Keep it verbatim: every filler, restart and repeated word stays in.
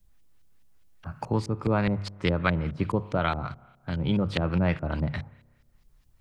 あ、高速はね、ちょっとやばいね。事故ったら、あの、命危ないからね。